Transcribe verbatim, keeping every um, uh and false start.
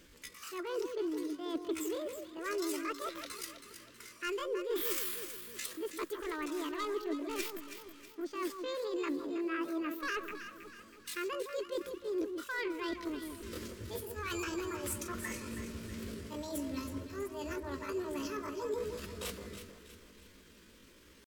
Now we're going to put the pixels, the one in the bucket, and then this, this particular one here, the one which will be left, we shall fill in a, in a, in a sack, and then keep it in the cold dry place. This is how I normally stock the maize bran, because the number of animals I have are limited.